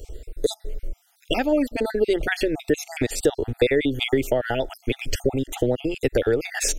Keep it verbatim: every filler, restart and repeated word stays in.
I've always been under the impression that this game is still very, very far out, like maybe twenty twenty at the earliest.